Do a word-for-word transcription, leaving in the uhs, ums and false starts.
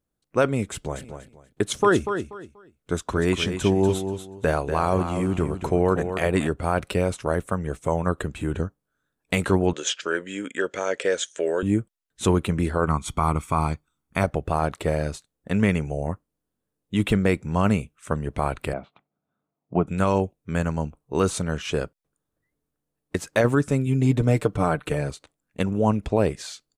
Let me explain. It's free. It's free. There's creation, There's creation tools, tools that allow, that allow you to record, record and edit your podcast right from your phone or computer. Anchor will distribute your podcast for you so it can be heard on Spotify, Apple Podcasts, and many more. You can make money from your podcast with no minimum listenership. It's everything you need to make a podcast in one place.